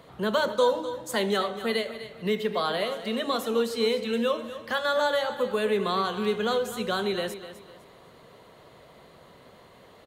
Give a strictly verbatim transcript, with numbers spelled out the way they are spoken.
Number two, Samuel Frederick Nipipare, Dinema Solution, Julio, Canala, Apuerima, Lulibelo, Siganiles.